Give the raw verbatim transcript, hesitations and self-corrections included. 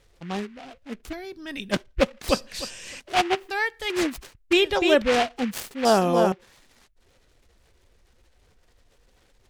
My, I carry many notes. And the third thing is be deliberate and slow. slow.